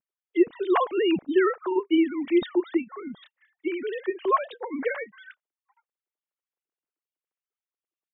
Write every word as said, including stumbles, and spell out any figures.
It's a lovely, lyrical, even beautiful sequence, even if it's light on gags.